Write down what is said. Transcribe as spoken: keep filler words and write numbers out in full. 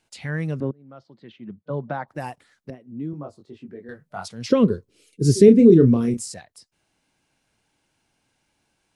tearing of the lean muscle tissue to build back that, that new muscle tissue bigger, faster, and stronger. It's the same thing with your mindset.